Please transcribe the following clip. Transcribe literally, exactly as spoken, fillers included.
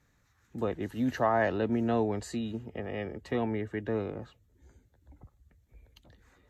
But if you try it, let me know and see and, and tell me if it does.